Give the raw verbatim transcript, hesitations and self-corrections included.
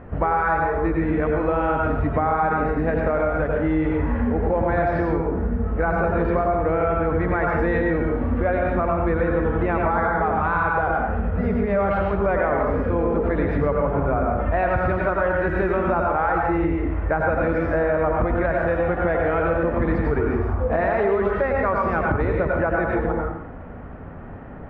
Bares de ambulantes, de bares, de restaurantes aqui, o comércio, graças a Deus, faturando. Eu vim mais cedo, fui ali no Salão Beleza, não tinha vaga pra nada. Enfim, eu acho muito legal isso, estou feliz pela oportunidade. É, nós tínhamos atrás de dezesseis anos atrás e, graças a Deus, ela foi crescendo, foi pegando, eu estou feliz por isso. É, e hoje tem calcinha preta, já teve